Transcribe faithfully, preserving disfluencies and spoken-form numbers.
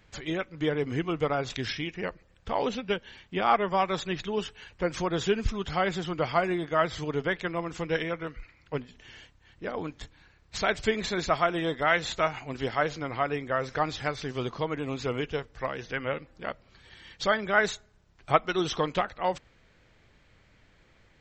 verehrten wäre im Himmel bereits geschieht, Herr. Tausende Jahre war das nicht los, denn vor der Sintflut heißt es, und der Heilige Geist wurde weggenommen von der Erde. Und ja, und seit Pfingsten ist der Heilige Geist da, und wir heißen den Heiligen Geist ganz herzlich willkommen in unserer Mitte. Preis dem Herrn. Ja, sein Geist hat mit uns Kontakt auf.